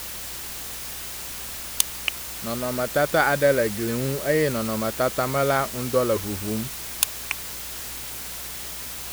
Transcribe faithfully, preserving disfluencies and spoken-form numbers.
Nɔnɔmetata aɖe le gli ŋu eye nɔnɔmetata me la ŋdɔ le ʋuʋum.